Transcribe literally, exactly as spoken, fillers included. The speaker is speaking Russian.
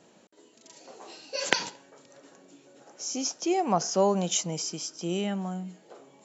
система солнечной системы